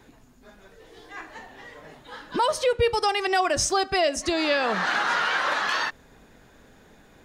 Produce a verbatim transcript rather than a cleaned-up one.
Most of you people don't even know what a slip is, do you?